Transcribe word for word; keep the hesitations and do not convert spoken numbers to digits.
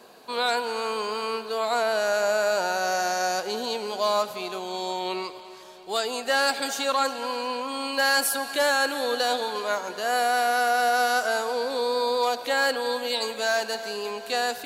عن دعائهم غافلون وإذا حشر الناس كانوا لهم أعداء وكانوا بعبادتهم كافرين